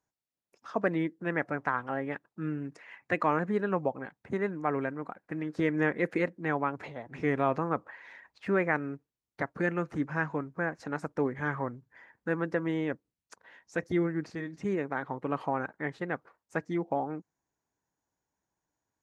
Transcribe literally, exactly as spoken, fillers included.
เข้าไปใน ใน map ต่าง ๆ อะไรเงี้ย อืม แต่ก่อนที่พี่เล่น Roblox เนี่ย พี่เล่น Valorant มาก่อน เป็นเกมแนว เอฟ พี เอส แนววางแผน คือเราต้องแบบช่วยกันกับเพื่อนร่วมทีม ห้า คน เพื่อชนะศัตรูอีก ห้า คน โดยมันจะมีแบบ สกิล ยูทิลิตี ต่าง ๆ ของตัวละครอะ อย่างเช่นแบบสกิลของ